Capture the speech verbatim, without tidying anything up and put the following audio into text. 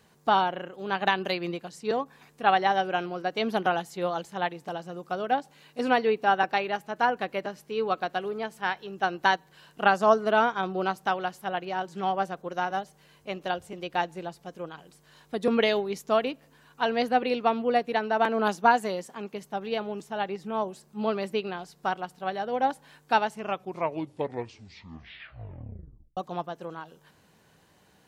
per una gran reivindicació treballada durant molt de temps en relació als salaris de les educadores. És una lluita de caire estatal que aquest estiu a Catalunya s'ha intentat resoldre amb unes taules salarials noves acordades entre els sindicats i les patronals. Faig un breu històric. Al mes d'abril vam voler tirar endavant unes bases en què establíem uns salaris nous molt més dignes per les treballadores, que va ser recorregut per l'associació com a patronal.